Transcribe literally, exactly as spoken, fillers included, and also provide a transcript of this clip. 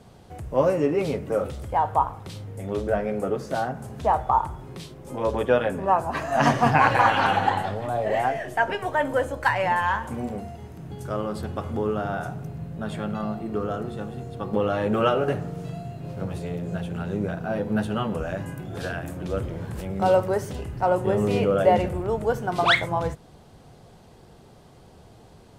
Oh, jadi yang itu? Siapa? Yang lu bilangin barusan. Siapa? Gua bocorin? Enggak, enggak. Mulai kan? Tapi bukan gue suka ya. Hmm. Kalau sepak bola nasional idola lu siapa sih? Sepak bola idola lu deh. Gak mesti nasional juga. Ah, nasional boleh. Beda yang di luar juga. Kalau gue sih, kalau gue sih dari dulu gue seneng banget sama West